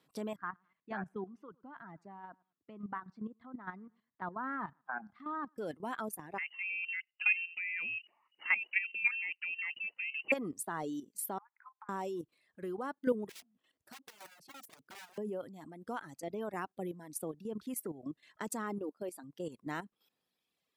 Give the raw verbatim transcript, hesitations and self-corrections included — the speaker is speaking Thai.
ใช่ไหมคะอย่างสูงสุดก็อาจจะเป็นบางชนิดเท่านั้นแต่ว่าถ้าเกิดว่าเอาสาหร่ายเช่นใส่ซอสเข้าไปหรือว่าปรุงเข้าไปเช่นใส่เกลือเยอะๆเนี่ยมันก็อาจจะได้รับปริมาณโซเดียมที่สูงอาจารย์หนูเคยสังเกตนะ